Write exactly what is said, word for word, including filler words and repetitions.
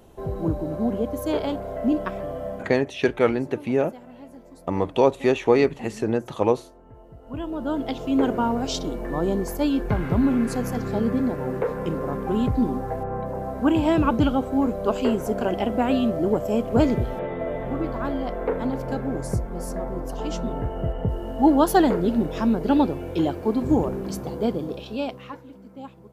والجمهور يتساءل مين أحلى. كانت الشركة اللي انت فيها اما بتقعد فيها شوية بتحس ان انت خلاص. ورمضان ألفين وأربعة وعشرين مايان السيد تنضم لمسلسل خالد النبوي إمبراطورية مين. وريهام عبد الغفور تحيي ذكرى الأربعين لوفاة والدها وبتعلق أنا في كابوس بس ما بيتصحيش منه. ووصل النجم محمد رمضان إلى كوت ديفوار استعدادا لإحياء حفل افتتاح